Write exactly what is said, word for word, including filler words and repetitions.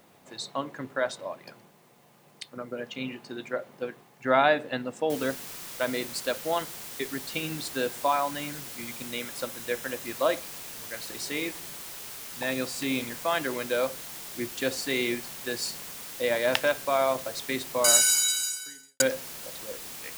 this uncompressed audio. And I'm going to change it to the, dri the drive and the folder that I made in step one. It retains the file name. You can name it something different if you'd like. We're going to say save. Now you'll see in your Finder window, we've just saved this A I F F file by spacebar. Preview it. That's what it would be.